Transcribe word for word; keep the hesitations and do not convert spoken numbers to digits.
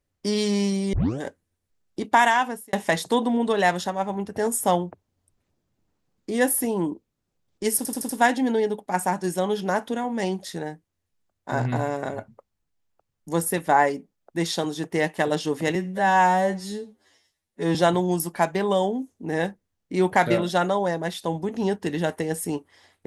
E, e parava-se a festa, todo mundo olhava, chamava muita atenção. E assim, isso vai diminuindo com o passar dos anos naturalmente, né? Uhum. A, a- você vai deixando de ter aquela jovialidade. Eu já não uso cabelão, né? E o cabelo É. já não é mais tão bonito, ele já tem assim.